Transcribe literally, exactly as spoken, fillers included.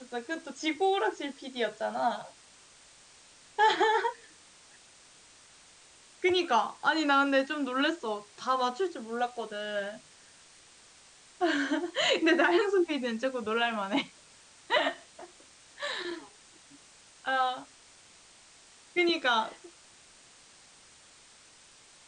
맞아, 그것도 지구 오락실 피디였잖아. 그니까. 아니, 나 근데 좀 놀랬어. 다 맞출 줄 몰랐거든. 근데 나영수 피디는 조금 놀랄만해. 아, 그니까.